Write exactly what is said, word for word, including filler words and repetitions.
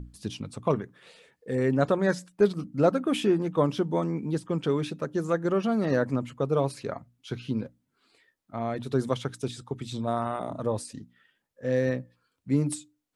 artystyczne, cokolwiek. Natomiast też dlatego się nie kończy, bo nie skończyły się takie zagrożenia jak na przykład Rosja czy Chiny. I tutaj zwłaszcza chcę się skupić na Rosji. Więc